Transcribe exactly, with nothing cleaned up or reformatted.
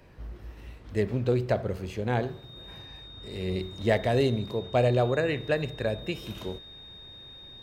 desde el punto de vista profesional eh, y académico para elaborar el plan estratégico